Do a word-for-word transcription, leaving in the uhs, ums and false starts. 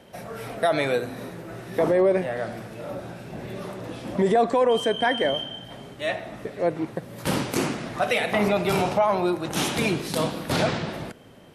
Got Mayweather. Got Mayweather? Yeah, I got Mayweather. Miguel Cotto said Pacquiao. Yeah. I think I think he's gonna give him a problem with, with the speed. So. Yep.